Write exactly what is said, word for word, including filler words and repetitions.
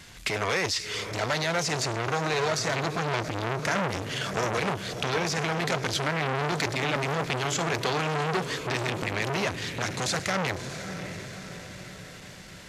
que lo es. Ya mañana si el señor Robledo hace algo, pues mi opinión cambia. O bueno, tú debes ser la única persona en el mundo que tiene la misma opinión sobre todo el mundo desde el primer día. Las cosas cambian.